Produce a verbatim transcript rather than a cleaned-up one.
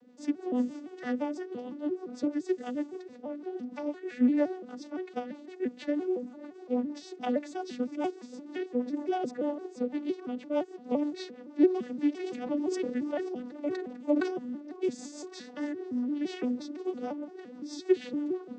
Und Alexas Schusslatz, der wohnt in Glasgow, so wie ich manchmal. Und wir machen wirklich gerne Musik bei Frank. Und Programm ist ein Mischungsprogramm zwischen